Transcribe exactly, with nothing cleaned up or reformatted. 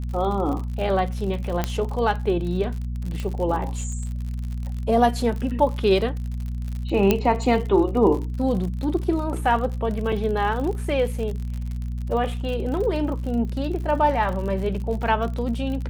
Ah. Ela tinha aquela chocolateria do chocolate. Nossa. Ela tinha pipoqueira. Gente, já tinha tudo? Tudo. Tudo que lançava, tu pode imaginar. Eu não sei, assim... Eu acho que... Não lembro em que ele trabalhava, mas ele comprava tudinho